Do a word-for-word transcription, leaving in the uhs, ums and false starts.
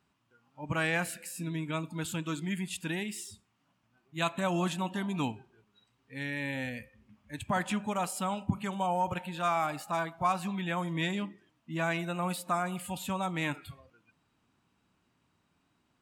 Obra essa que, se não me engano, começou em dois mil e vinte e três e até hoje não terminou. É, é de partir o coração, porque é uma obra que já está em quase um milhão e meio e ainda não está em funcionamento.